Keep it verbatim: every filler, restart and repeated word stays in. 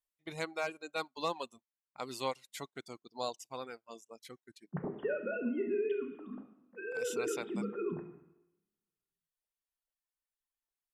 bir hem nerede neden bulamadın? Abi zor. Çok kötü okudum. Altı falan en fazla. Çok kötüydü. E, sıra sende.